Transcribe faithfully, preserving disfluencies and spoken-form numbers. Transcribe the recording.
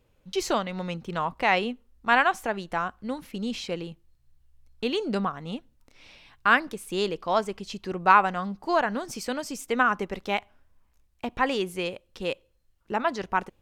Ci sono i momenti no, ok? Ma la nostra vita non finisce lì. E l'indomani, anche se le cose che ci turbavano ancora non si sono sistemate, perché è palese che la maggior parte